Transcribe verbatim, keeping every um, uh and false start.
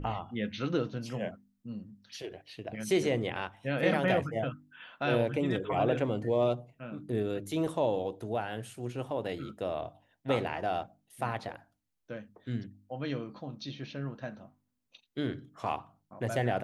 啊，也值得尊重。是，嗯，是的，是的，谢谢你啊，非常感谢。哎，呃，跟你聊了这么多，呃，今后读完书之后的一个未来的发展。对，嗯，我们有空继续深入探讨。嗯，好，那先聊到。